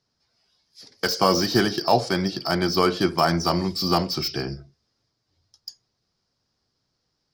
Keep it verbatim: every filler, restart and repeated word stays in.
Es war sicherlich aufwendig, eine solche Weinsammlung zusammenzustellen.